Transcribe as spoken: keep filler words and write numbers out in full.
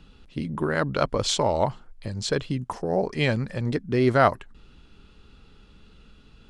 He grabbed up a saw and said he'd crawl in and get Dave out.